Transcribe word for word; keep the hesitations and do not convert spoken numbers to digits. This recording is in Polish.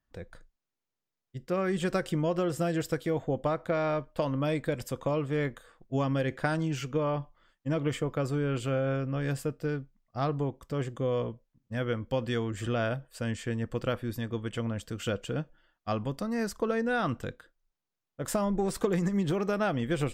Tak. I to idzie taki model, znajdziesz takiego chłopaka, tonemaker, cokolwiek, uamerykanisz go i nagle się okazuje, że no niestety albo ktoś go, nie wiem, podjął źle, w sensie nie potrafił z niego wyciągnąć tych rzeczy, albo to nie jest kolejny Antek. Tak samo było z kolejnymi Jordanami. Wiesz,